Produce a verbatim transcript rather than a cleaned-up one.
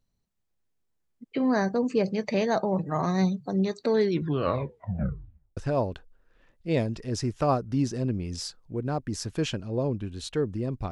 Chung là công việc như thế là ổn rồi, còn như tôi thì vừa withheld, and as he thought these enemies would not be sufficient alone to disturb the empire,